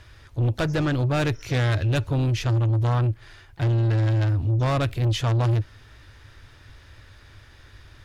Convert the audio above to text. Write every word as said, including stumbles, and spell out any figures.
ومقدما أبارك لكم شهر رمضان المبارك إن شاء الله.